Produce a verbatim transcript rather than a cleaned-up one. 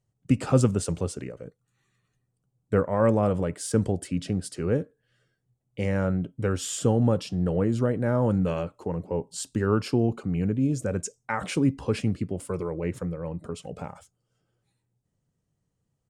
because of the simplicity of it. There are a lot of like simple teachings to it. And there's so much noise right now in the quote unquote spiritual communities that it's actually pushing people further away from their own personal path.